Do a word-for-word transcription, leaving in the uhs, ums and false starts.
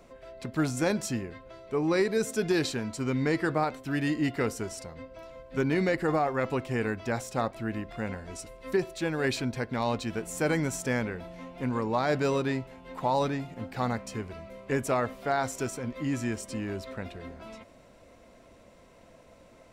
to present to you the latest addition to the MakerBot three D ecosystem. The new MakerBot Replicator desktop three D printer is fifth generation technology that's setting the standard in reliability, quality, and connectivity. It's our fastest and easiest to use printer yet.